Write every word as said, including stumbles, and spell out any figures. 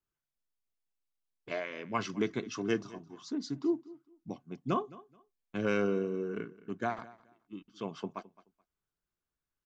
Ben, moi, je voulais, que- je voulais être remboursé, c'est tout. Bon, maintenant, euh, le gars, son, son patron